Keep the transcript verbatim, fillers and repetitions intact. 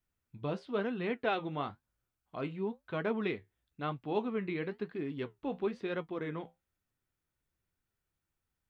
Bus வர late ஆகுமா? ஐயோ கடவுளே, நான் போக வேண்டிய இடத்துக்கு எப்போ போய் சேர போறேனோ?